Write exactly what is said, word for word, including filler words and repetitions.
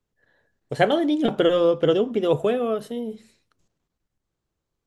O sea, no de niños, pero, pero de un videojuego, sí.